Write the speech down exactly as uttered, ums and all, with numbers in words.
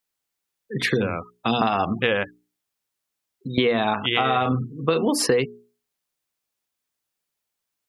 True. So, um, yeah. Yeah. yeah. Um, but we'll see.